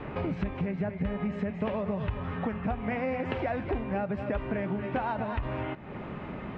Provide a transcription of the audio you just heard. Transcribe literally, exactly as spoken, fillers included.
Sé que ella te dice todo. Cuéntame si alguna vez te ha preguntado